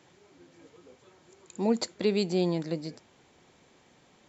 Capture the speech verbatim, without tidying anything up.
мультик привидение для детей